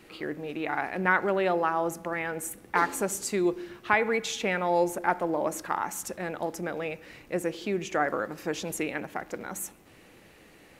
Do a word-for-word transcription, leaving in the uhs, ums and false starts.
secured media, and that really allows brands access to high reach channels at the lowest cost, and ultimately is a huge driver of efficiency and effectiveness.